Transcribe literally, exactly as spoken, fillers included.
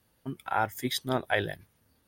are fictional islands.